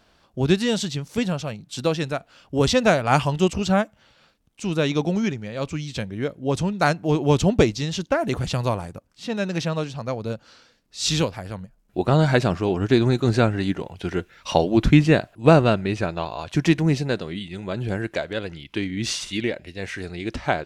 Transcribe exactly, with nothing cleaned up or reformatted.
我对这件事情非常上瘾，直到现在。我现在来杭州出差，住在一个公寓里面，要住一整个月。我从南我我从北京是带了一块香皂来的，现在那个香皂就躺在我的洗手台上面。我刚才还想说，我说这东西更像是一种就是好物推荐，万万没想到啊，就这东西现在等于已经完全是改变了你对于洗脸这件事情的一个态